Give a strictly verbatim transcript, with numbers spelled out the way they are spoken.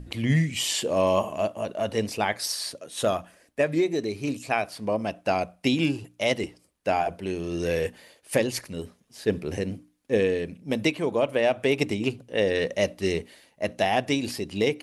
lys og, og, og den slags. Så der virkede det helt klart som om, at der er del af det, der er blevet øh, falsknet, simpelthen. Øh, men det kan jo godt være begge dele, øh, at, øh, at der er dels et læk,